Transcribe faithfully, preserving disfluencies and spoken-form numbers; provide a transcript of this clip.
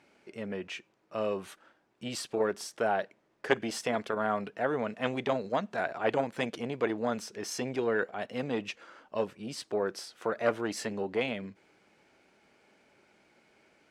image of esports that could be stamped around everyone, and we don't want that. I don't think anybody wants a singular uh, image of esports for every single game.